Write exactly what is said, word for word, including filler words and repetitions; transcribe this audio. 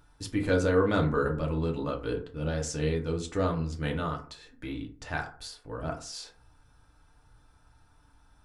It's because I remember but a little of it that I say those drums may not be taps for us.